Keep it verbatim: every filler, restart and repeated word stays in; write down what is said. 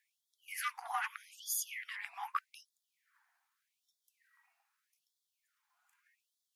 Les encouragements officiels ne lui manquent pas.